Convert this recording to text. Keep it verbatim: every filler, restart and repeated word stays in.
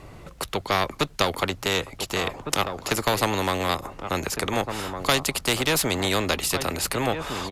とかブッダを借りてきて、手塚治虫の漫画なんですけども、借りてきて昼休みに読んだりしてたんですけども、